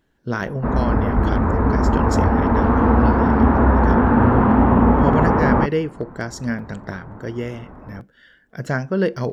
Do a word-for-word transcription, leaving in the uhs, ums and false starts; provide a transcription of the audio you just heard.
หลายองค์กรเนี่ยขาดโฟกัสจนเสียหายหนักนะครับพอพนักงานไม่ได้โฟกัสงานต่างๆก็แย่นะครับอาจารย์ก็เลยเอา